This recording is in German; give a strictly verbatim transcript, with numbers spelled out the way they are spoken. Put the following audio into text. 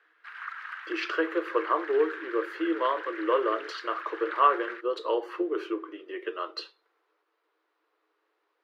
Die Strecke von Hamburg über Fehmarn und Lolland nach Kopenhagen wird auch Vogelfluglinie genannt.